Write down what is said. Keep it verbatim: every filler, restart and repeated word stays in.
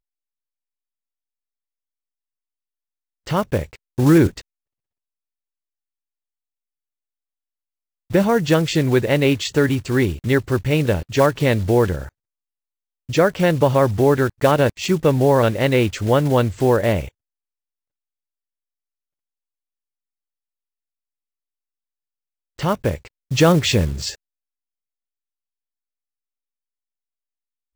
Route. Bihar junction with N H thirty-three near Perpainda, Jharkhand border. Jharkhand-Bihar border, Gada, Shupa More on N H one fourteen A. Topic: Junctions.